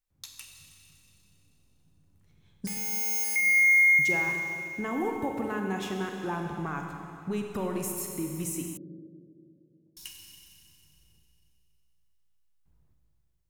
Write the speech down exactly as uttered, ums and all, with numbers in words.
Ja na one popular national landmark wey tourists dey visit.